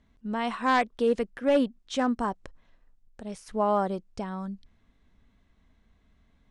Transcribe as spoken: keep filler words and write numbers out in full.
My heart gave a great jump up, but I swallowed it down.